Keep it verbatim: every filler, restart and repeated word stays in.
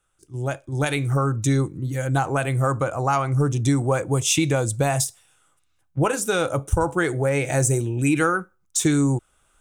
let, letting her do, yeah, not letting her, but allowing her to do what, what she does best. What is the appropriate way as a leader to